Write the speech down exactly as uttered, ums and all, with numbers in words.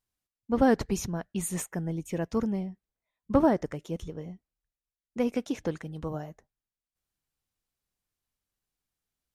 Бывают письма изысканно литературные, бывают и кокетливые. Да и каких только не бывает.